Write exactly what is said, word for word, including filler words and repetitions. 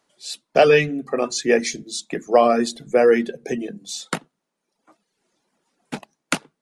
Spelling pronunciations give rise to varied opinions.